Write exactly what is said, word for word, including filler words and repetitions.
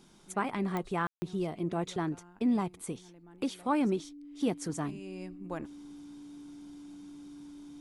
zweieinhalb Jahre hier in Deutschland, in Leipzig. Ich freue mich, hier zu sein.